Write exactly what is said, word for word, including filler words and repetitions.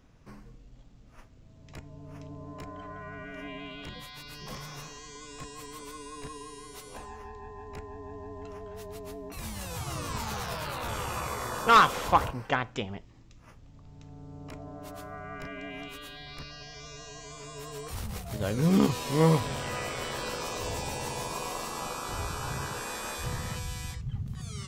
Ah, fucking goddamn it. He's like, ugh, ugh.